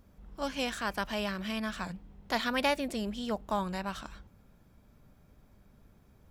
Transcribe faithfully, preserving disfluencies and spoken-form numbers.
โอเคค่ะจะพยายามให้นะคะแต่ถ้าไม่ได้จริงๆพี่ยกกองได้ปะคะ